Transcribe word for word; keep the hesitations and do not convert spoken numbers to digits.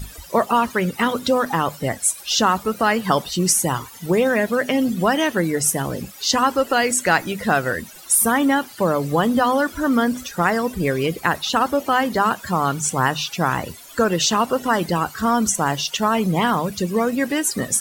or offering outdoor outfits, Shopify helps you sell. Wherever and whatever you're selling, Shopify's got you covered. Sign up for a one dollar per month trial period at shopify.com slash try. Go to shopify.com slash try now to grow your business,